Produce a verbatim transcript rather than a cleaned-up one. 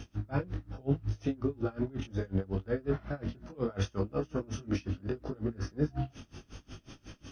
Ben Cold Single Language üzerine buradaydım. Belki ProVersion'dan sorunsuz bir şekilde kurabilirsiniz.